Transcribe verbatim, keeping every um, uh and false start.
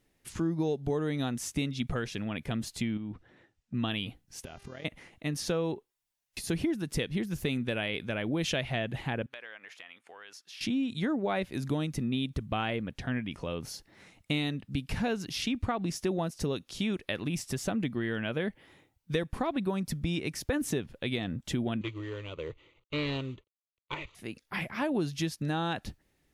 frugal, bordering on stingy person when it comes to money stuff, right? And so so here's the tip. Here's the thing that I that I wish I had had a better understanding for is she your wife is going to need to buy maternity clothes. And because she probably still wants to look cute, at least to some degree or another, they're probably going to be expensive again to one degree or another. And I think I, I was just not